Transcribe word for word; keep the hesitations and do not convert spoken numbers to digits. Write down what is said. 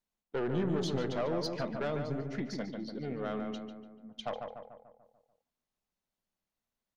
There are numerous motels, campgrounds and retreat centres in and around Machawa.